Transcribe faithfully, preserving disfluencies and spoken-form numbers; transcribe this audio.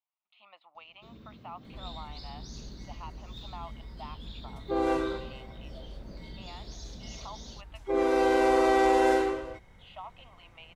Team is waiting for South Carolina to have him come out and back Trump. And he helped with the shockingly made